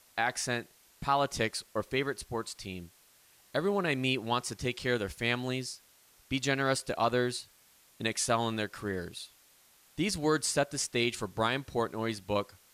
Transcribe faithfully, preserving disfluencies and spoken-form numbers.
accent, politics, or favorite sports team. Everyone I meet wants to take care of their families, be generous to others, and excel in their careers. These words set the stage for Brian Portnoy's book,